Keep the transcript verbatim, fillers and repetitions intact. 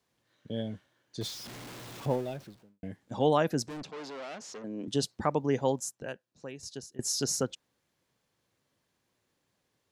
Yeah, just whole life has been there. The whole life has been Toys R Us, and just probably holds that place. Just it's just such